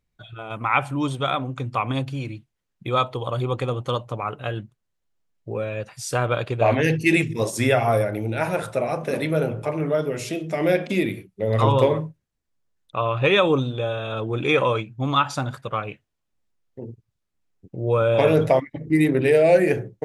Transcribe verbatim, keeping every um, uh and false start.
آه، معاه فلوس بقى ممكن طعمية كيري. دي بقى بتبقى رهيبة كده، بترطب على القلب وتحسها بقى كده. طعمية كيري فظيعة، يعني من أحلى اختراعات تقريبا القرن الواحد والعشرين طعمية كيري، لو أنا اه والله. غلطان. اه هي وال والاي اي هم احسن اختراعين. و قارن طعمية كيري بالاي اي.